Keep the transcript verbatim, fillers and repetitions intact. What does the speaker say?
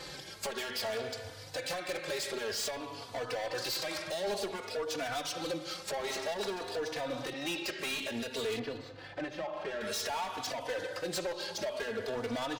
for their child. They can't get a place for their son or daughter, despite all of the reports, and I have some of them for you, all of the reports telling them they need to be in Little Angels. And it's not fair to the staff, it's not fair to the principal, it's not fair to the board of management.